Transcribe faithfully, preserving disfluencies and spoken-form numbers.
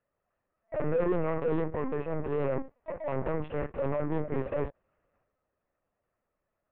Although not every population theorem, a quantum state cannot be precise